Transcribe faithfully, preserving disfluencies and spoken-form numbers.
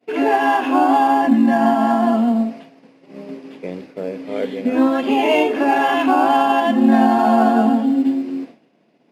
Cry hard now. Can't cry hard enough. No, I can't cry hard now.